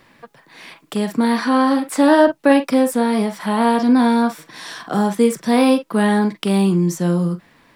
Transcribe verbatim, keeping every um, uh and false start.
Give my heart a break, 'cause I have had enough of these playground games. Oh